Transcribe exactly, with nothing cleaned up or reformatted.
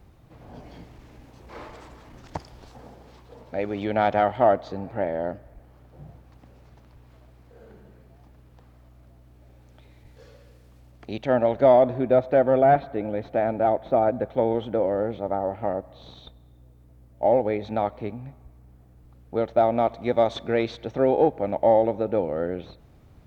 May we unite our hearts in prayer. Eternal God, who dost everlastingly stand outside the closed doors of our hearts, always knocking, wilt thou not give us grace to throw open all of the doors